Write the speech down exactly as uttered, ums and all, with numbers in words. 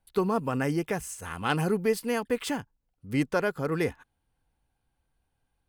स्तोमा बनाइएका सामानहरू बेच्ने अपेक्षा वितरकहरूले